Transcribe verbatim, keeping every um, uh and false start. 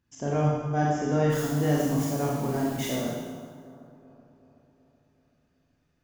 استراح. بعد صدای خنده از مستراح بلند می شود.